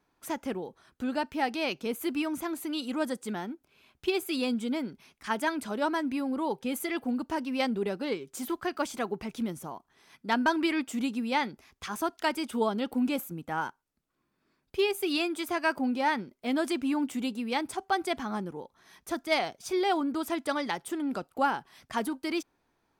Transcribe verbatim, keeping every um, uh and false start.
사태로 불가피하게 가스 비용 상승이 이루어졌지만 피에스이엔지는 가장 저렴한 비용으로 가스를 공급하기 위한 노력을 지속할 것이라고 밝히면서 난방비를 줄이기 위한 다섯 가지 조언을 공개했습니다. 피에스이엔지사가 공개한 에너지 비용 줄이기 위한 첫 번째 방안으로 첫째, 실내 온도 설정을 낮추는 것과 가족들이